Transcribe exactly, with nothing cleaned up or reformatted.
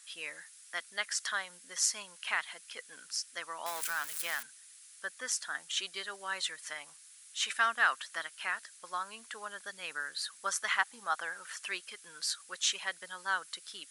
here that next time this same cat had kittens, they were all drowned again. But this time she did a wiser thing. She found out that a cat belonging to one of the neighbors was the happy mother of three kittens which she had been allowed to keep.